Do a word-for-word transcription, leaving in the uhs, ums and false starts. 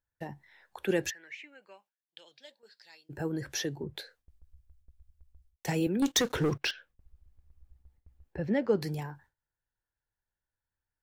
które przenosiły go do odległych krain pełnych przygód. Tajemniczy klucz. Pewnego dnia